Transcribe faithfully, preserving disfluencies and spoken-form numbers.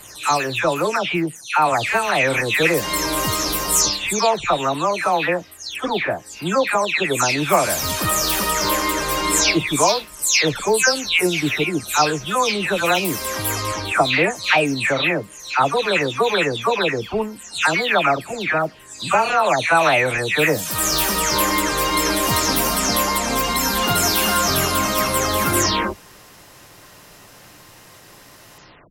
els del dematí a la K R T V. Si vols parlar amb l'alcalde, truca, no cal que demanis hora. I si vols, escolta'ns en diferit a les nou i mitja de la nit. També a internet a w w w punt ametlla mar punt cat barra la K R T V.